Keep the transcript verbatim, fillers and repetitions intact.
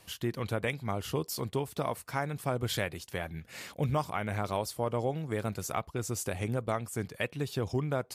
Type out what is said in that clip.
steht unter Denkmalschutz und durfte auf keinen Fall beschädigt werden. Und noch eine Herausforderung: Während des Abrisses der Hängebank sind etliche hundert